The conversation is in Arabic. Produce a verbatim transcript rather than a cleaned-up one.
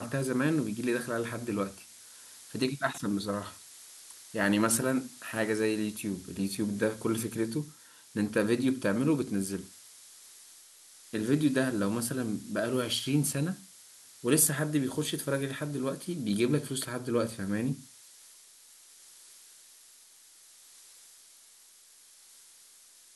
عملتها زمان وبيجي لي دخل عليها لحد دلوقتي. فدي كانت احسن بصراحة. يعني مثلا حاجة زي اليوتيوب اليوتيوب ده كل فكرته ان انت فيديو بتعمله وبتنزله. الفيديو ده لو مثلا بقاله عشرين سنة ولسه حد بيخش يتفرج عليه لحد دلوقتي بيجيب لك فلوس لحد دلوقتي، فاهماني؟